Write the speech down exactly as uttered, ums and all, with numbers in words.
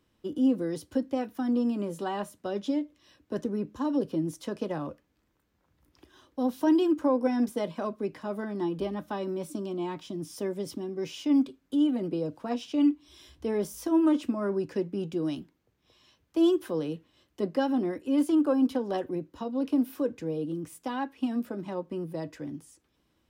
Evers put that funding in his last budget, but the Republicans took it out. While funding programs that help recover and identify missing in action service members shouldn't even be a question, there is so much more we could be doing. Thankfully, the governor isn't going to let Republican foot-dragging stop him from helping veterans.